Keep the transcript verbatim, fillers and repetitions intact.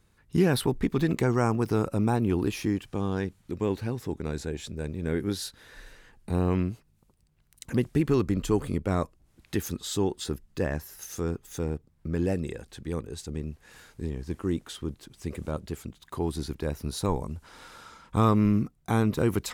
Yes, well, people didn't go around with a, a manual issued by the World Health Organization then. You know, it was, um, I mean, people have been talking about different sorts of death for, for millennia, to be honest. I mean, you know, the Greeks would think about different causes of death and so on. Um, and over